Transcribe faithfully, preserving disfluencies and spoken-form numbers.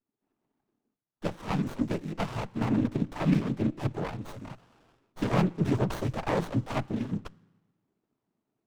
Wir haben von der Überabnahme mit dem Tommy und dem Popo ein Zimmer. Sie räumten die Rucksäcke auf und packten